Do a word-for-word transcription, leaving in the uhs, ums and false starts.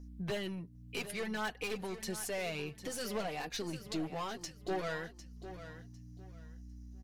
then if you're not able to say, this is what I actually do want, or